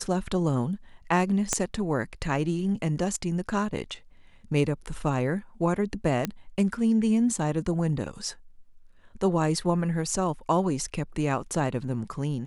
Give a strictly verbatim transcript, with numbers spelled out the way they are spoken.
left alone, Agnes set to work tidying and dusting the cottage, made up the fire, watered the bed, and cleaned the inside of the windows. The wise woman herself always kept the outside of them clean.